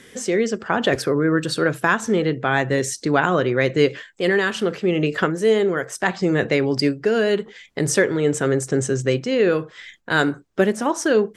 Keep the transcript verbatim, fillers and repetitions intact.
a series of projects where we were just sort of fascinated by this duality, right? The, the international community comes in, we're expecting that they will do good, and certainly in some instances they do. Um, but it's also